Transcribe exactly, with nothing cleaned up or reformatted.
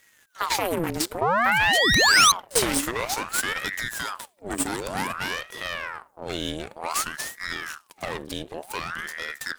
We